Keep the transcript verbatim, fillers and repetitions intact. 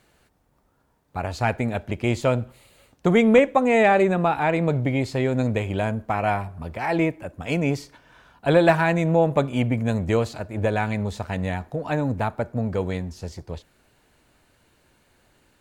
Para sa ating application, tuwing may pangyayari na maaaring magbigay sa iyo ng dahilan para magalit at mainis, alalahanin mo ang pag-ibig ng Diyos at idalangin mo sa Kanya kung anong dapat mong gawin sa sitwasyon.